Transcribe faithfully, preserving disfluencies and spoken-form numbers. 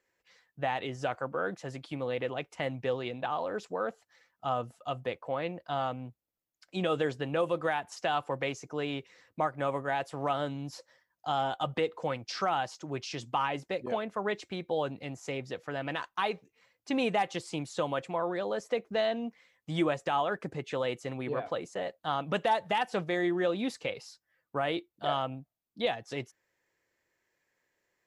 that is Zuckerberg's, has accumulated like ten billion dollars worth of, of Bitcoin. Um, you know, there's the Novogratz stuff where basically Mark Novogratz runs uh, a Bitcoin trust, which just buys Bitcoin yeah. for rich people and, and saves it for them. And I, I, to me, that just seems so much more realistic than the U S dollar capitulates and we yeah. replace it. Um, but that that's a very real use case, right? Yeah. Um, yeah, it's it's